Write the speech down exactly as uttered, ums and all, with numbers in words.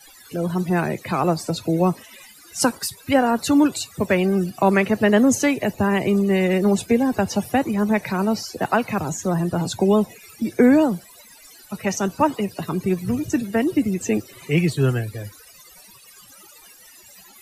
glad ham her, Carlos, der scorer, så bliver der tumult på banen, og man kan blandt andet se, at der er en, øh, nogle spillere, der tager fat i ham her, Carlos Alcaraz, hedder han, der har scoret, i øret, og kaster en bold efter ham. Det er jo fuldstændig vanvittige ting. Ikke i Sydamerika.